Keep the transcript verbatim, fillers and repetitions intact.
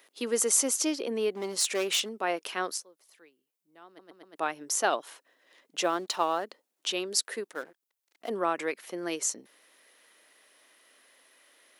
He was assisted in the administration by a council of three, nominated by himself, John Todd, James Cooper, and Roderick Finlayson.